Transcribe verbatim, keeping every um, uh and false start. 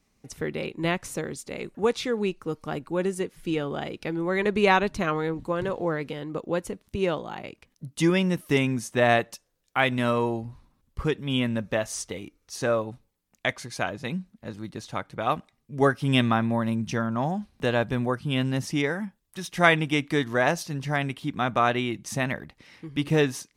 It's for date next Thursday. What's your week look like? What does it feel like? I mean, we're going to be out of town. We're going to Oregon, but what's it feel like? Doing the things that I know put me in the best state. So exercising, as we just talked about, working in my morning journal that I've been working in this year, just trying to get good rest and trying to keep my body centered. Mm-hmm. Because